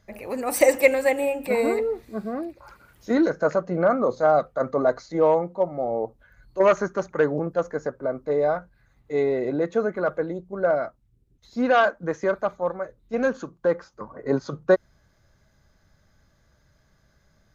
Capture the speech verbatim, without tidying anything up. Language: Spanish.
Okay, pues no sé, es que no sé ni en qué... Uh-huh, uh-huh. Sí, le estás atinando, o sea, tanto la acción como todas estas preguntas que se plantea, eh, el hecho de que la película gira de cierta forma, tiene el subtexto, el subtexto